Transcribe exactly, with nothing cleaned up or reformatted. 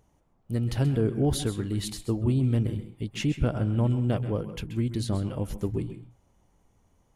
Nintendo also released the Wii Mini, a cheaper and non-networked redesign of the Wii.